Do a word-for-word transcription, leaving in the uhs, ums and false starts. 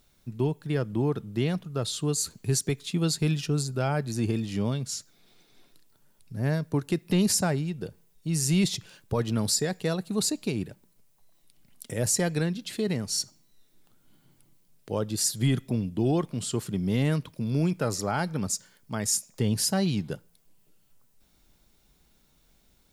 do Criador dentro das suas respectivas religiosidades e religiões, né? Porque tem saída, existe. Pode não ser aquela que você queira. Essa é a grande diferença. Pode vir com dor, com sofrimento, com muitas lágrimas, mas tem saída.